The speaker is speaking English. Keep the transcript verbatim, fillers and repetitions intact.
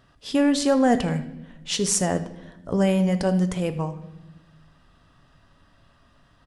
"Here's your letter," she said, laying it on the table.